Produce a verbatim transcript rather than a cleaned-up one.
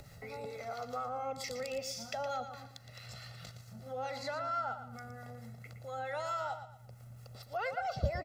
I'm dressed up. What's up? What up? Why is my hair